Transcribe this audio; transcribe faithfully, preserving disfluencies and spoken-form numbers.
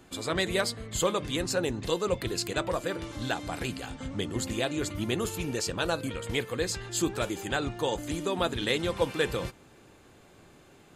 A medias solo piensan en todo lo que les queda por hacer. La parrilla, menús diarios y menús fin de semana, y los miércoles su tradicional cocido madrileño completo.